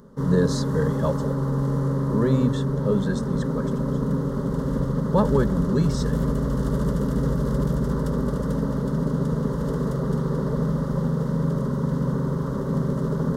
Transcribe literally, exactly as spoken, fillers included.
this very helpful. Reeves poses these questions. What would we say?